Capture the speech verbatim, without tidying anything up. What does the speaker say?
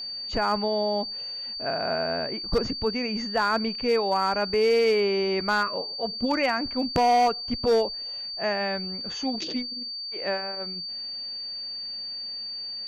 diciamo, eh, si può dire islamiche o arabe, ma oppure anche un po' tipo ehm, sufi, ehm,